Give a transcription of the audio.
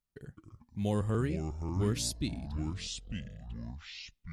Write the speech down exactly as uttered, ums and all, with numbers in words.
More hurry, More hurry worse speed. Worse speed. Worse speed.